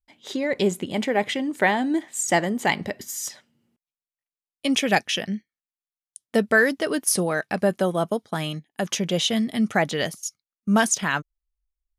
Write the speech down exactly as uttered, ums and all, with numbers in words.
Here is the introduction from Seven Signposts. Introduction. The bird that would soar above the level plane of tradition and prejudice must have